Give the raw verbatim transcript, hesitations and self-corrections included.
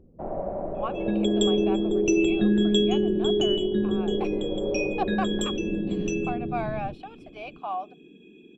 Well, I'm going to kick the mic back over to you for yet another uh, part of our uh, show today called